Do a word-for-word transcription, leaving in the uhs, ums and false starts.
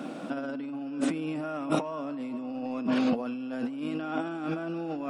هم فيها خالدون والذين آمنوا